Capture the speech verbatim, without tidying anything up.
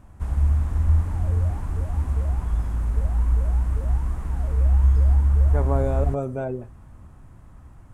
Que apagar la pantalla.